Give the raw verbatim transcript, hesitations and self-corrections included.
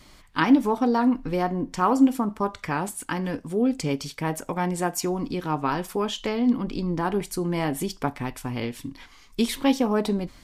Eine Woche lang werden Tausende von Podcasts eine Wohltätigkeitsorganisation Ihrer Wahl vorstellen und Ihnen dadurch zu mehr Sichtbarkeit verhelfen. Ich spreche heute mit